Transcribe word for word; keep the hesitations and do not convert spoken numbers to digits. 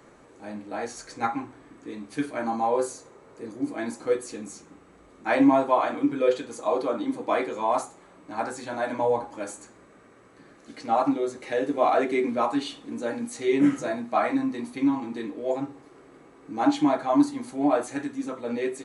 Ein leises Knacken, den Pfiff einer Maus, den Ruf eines Käuzchens. Einmal war ein unbeleuchtetes Auto an ihm vorbeigerast und er hatte sich an eine Mauer gepresst. Die gnadenlose Kälte war allgegenwärtig in seinen Zehen, seinen Beinen, den Fingern und den Ohren. Und manchmal kam es ihm vor, als hätte dieser Planet sich